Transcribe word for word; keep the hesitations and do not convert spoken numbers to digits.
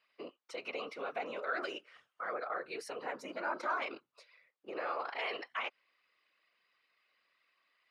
ticketing to a venue early, or I would argue sometimes even on time, you know, and I